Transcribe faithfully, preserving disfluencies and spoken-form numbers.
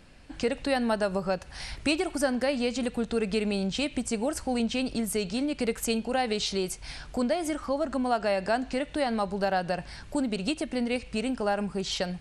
Керек туянмада вғыт. Педер Хузанга ежелі культуры герменінче Пятигорск хулинчен илзегилне керексен кура вешлет. Кундай зір хывыр гымалагаяган керек туянма булдарадыр. Кун берге тепленрех пирин кыларым хыщын.